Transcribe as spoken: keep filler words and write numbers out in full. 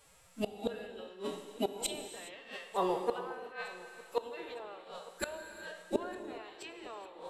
một bình luận, một chia sẻ và một like cùng bây giờ kênh Quê Nhà Channel.